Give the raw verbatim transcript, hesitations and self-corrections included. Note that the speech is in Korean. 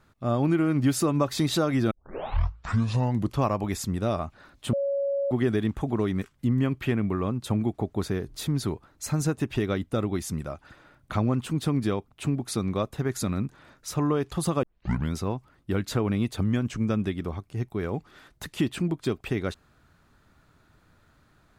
아, 오늘은 뉴스 언박싱 시작하기 전 상황부터 알아보겠습니다. 중국에 내린 폭우로 인해 인명피해는 물론 전국 곳곳에 침수, 산사태 피해가 잇따르고 있습니다. 강원 충청 지역 충북선과 태백선은 선로에 토사가 일면서 열차 운행이 전면 중단되기도 했고요. 특히 충북 지역 피해가